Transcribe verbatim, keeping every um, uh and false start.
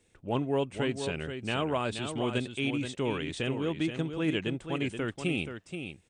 One World Trade Center now rises more than eighty stories and will be completed in twenty thirteen.